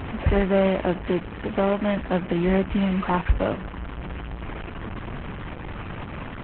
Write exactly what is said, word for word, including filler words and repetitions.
a survey of the development of the European crossbow.